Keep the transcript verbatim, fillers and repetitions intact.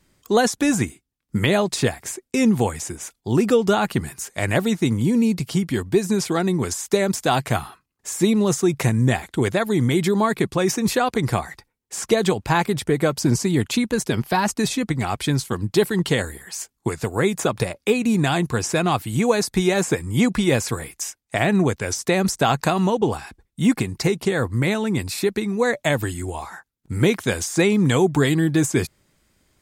Less busy. Mail checks, invoices, legal documents, and everything you need to keep your business running with Stamps dot com. Seamlessly connect with every major marketplace and shopping cart. Schedule package pickups and see your cheapest and fastest shipping options from different carriers. With rates up to eighty-nine percent off U S P S and U P S rates. And with the Stamps dot com mobile app, you can take care of mailing and shipping wherever you are. Make the same no-brainer decision.